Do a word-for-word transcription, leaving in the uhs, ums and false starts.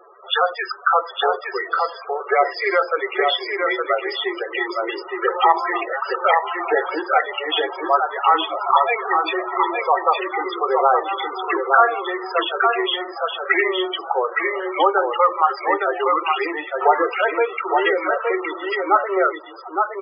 Judges cut both ways. There are serious allegations made by the state against me. The public accept that these allegations must be answered. I think the taking of chickens for the right. You can't make such allegations, bring me to court. More than twelve months later, you will claim it. What you're threatening to me and nothing else. Nothing